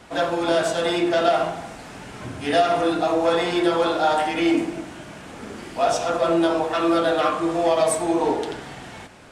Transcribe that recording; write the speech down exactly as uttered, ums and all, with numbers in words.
وحده لا شريك له إله الأولين والآخرين، وأشهد أن محمدًا عبده ورسوله